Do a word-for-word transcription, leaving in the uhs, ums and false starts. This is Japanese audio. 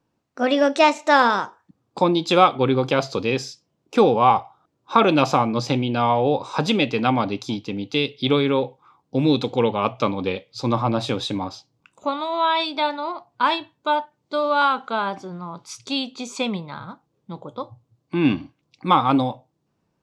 ゴリゴキャスト。こんにちは、ゴリゴキャストです。今日は春菜さんのセミナーを初めて生で聞いてみて、いろいろ思うところがあったので、その話をします。この間の iPad Workers の月いちセミナーのこと？うん。まあ、あの、